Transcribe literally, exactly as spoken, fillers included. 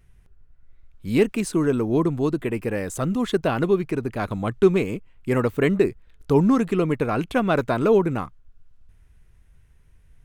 இயற்கை சூழல்ல ஓடும்போது கிடைக்கிற சந்தோஷத்த அனுபவிக்கிறதுக்காக மட்டுமே என்னோட ஃப்ரெண்டு தொண்ணூறு கிலோமீட்டர் அல்ட்ரா மராத்தான்ல ஓடுனான்.